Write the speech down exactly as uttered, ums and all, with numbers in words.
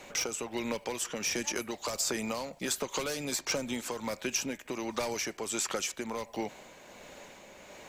przez ogólnopolską sieć edukacyjną. Jest to kolejny sprzęt informatyczny, który udało się pozyskać w tym roku.